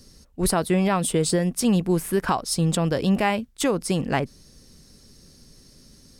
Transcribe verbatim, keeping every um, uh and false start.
吴小军让学生进一步思考心中的应该究竟来